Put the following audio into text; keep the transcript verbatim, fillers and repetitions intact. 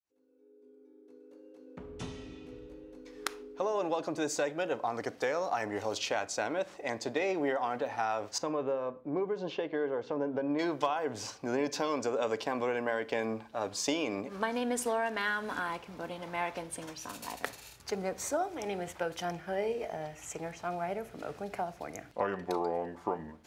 Hello and welcome to this segment of On the Cocktail. I am your host Chad Samuth, and today we are honored to have some of the movers and shakers, or some of the, the new vibes, the new tones of, of the Cambodian American uh, scene. My name is Laura Mam, I'm a Cambodian American singer-songwriter. Jim Nipsel, my name is Bo Chun Hui, a singer-songwriter from Oakland, California. I am Barong from